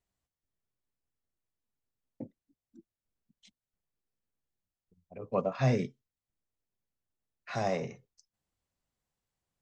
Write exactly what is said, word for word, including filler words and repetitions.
なるほど。はい。はい。